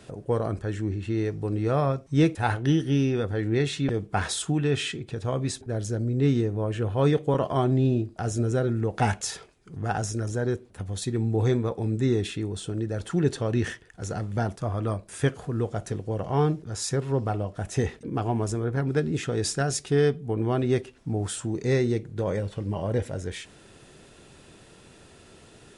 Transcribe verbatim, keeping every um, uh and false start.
قرآن پژوهی بنیاد یک تحقیقی و پژوهشی محصولش کتابی است در زمینه واژه‌های قرآنی از نظر لغت و از نظر تفاسیر مهم و عمده شیعه و سنی در طول تاریخ از اول تا حالا، فقه و لغت القرآن و سر و بلاغته. مقام معظم فرمودن این شایسته است که به عنوان یک موسوعه، یک دایره المعارف ازش